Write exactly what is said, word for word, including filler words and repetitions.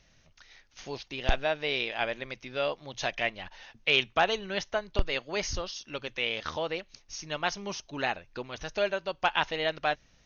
fustigada de haberle metido mucha caña. El pádel no es tanto de huesos lo que te jode, sino más muscular. Como estás todo el rato acelerando para